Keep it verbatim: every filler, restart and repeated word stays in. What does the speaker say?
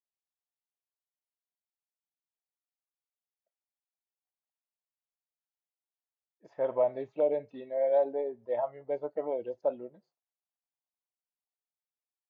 Servando y Florentino era el de Déjame un beso que me dure hasta el lunes.